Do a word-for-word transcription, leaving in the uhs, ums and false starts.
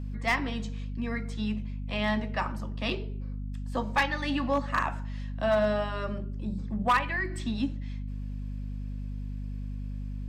damage in your teeth and gums, okay? So finally you will have um, whiter teeth